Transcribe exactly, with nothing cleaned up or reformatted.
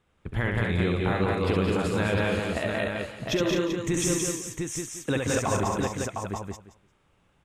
Apparently, you know, Jill just now. Jill, this is, this is, like, obvious, like, obvious.